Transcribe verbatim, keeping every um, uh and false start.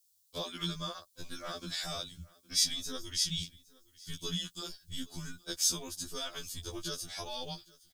قال العلماء أن العام الحالي عشرين ثلاثة وعشرين في طريقه ليكون الأكثر ارتفاعا في درجات الحرارة